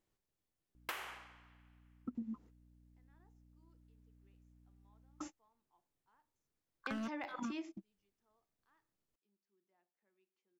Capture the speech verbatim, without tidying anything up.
Interactive digital art into their curriculum.